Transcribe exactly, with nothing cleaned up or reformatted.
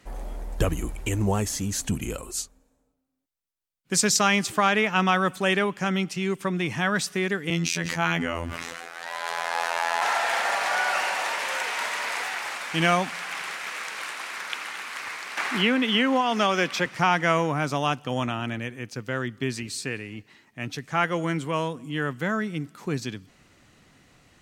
W N Y C Studios. This is Science Friday. I'm Ira Flato, coming to you from the Harris Theater in Chicago. You know, you, you all know that Chicago has a lot going on, and it, it's a very busy city. And Chicagoans, well, you're a very inquisitive.